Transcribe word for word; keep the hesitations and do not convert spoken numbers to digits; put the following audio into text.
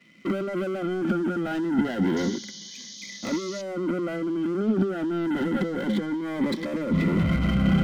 बेला बेला उनको लाइन दियाଯିବ। अभी हमको लाइन मिलनी कि आम बहुत असहनीय अवस्था अच्छे।